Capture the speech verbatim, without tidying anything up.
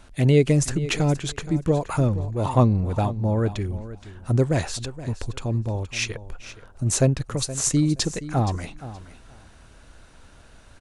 Any against whom charges could be brought home were hung without more ado, and the rest were put on board ship, and sent across the sea to the army.